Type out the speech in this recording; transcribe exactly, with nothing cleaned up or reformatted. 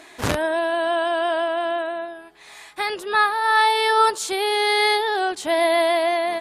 and my own children.